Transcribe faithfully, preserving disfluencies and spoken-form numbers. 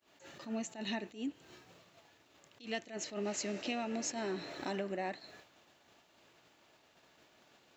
cómo está el jardín y la transformación que vamos a, a lograr